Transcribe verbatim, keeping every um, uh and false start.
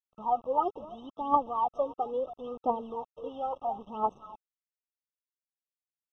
भगवत गीता वाचन पनि एउटा लोकप्रिय अभ्यास हो।